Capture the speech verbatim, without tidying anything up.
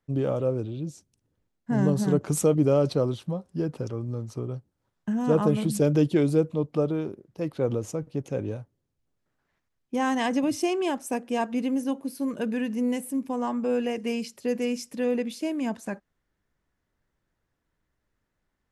Bir ara veririz. Hı Ondan sonra hı. kısa bir daha çalışma yeter ondan sonra. Ha, Zaten şu anladım. sendeki özet notları tekrarlasak yeter ya. Yani acaba şey mi yapsak ya, birimiz okusun öbürü dinlesin falan, böyle değiştire değiştire öyle bir şey mi yapsak?